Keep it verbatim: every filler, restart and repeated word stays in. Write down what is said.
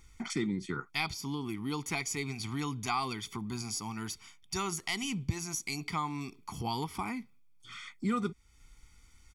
tax savings here. Absolutely. Real tax savings, real dollars for business owners. Does any business income qualify? You know, the